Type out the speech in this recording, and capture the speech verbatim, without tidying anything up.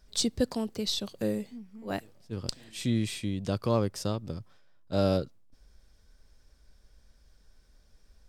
tu peux compter sur eux. Mm-hmm. Ouais. C'est vrai. Je suis, je suis d'accord avec ça. Ben, euh,